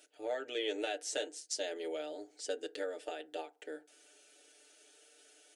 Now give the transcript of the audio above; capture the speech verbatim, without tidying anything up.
"Hardly in that sense, Samuel," said the terrified doctor.